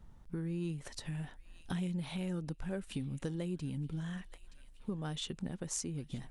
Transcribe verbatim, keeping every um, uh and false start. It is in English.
breathed her, I inhaled the perfume of the lady in black, whom I should never see again.